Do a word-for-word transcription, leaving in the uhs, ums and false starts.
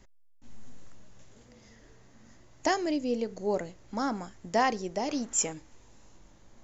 там ревели горы мама дарьи дарите